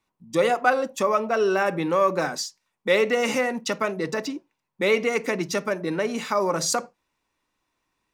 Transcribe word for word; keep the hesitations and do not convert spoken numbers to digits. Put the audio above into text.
joyaɓal cowangal laabi nogas, ɓeyde hen capanɗe tati, ɓeyde kadi capanɗe nayi hawra sappo.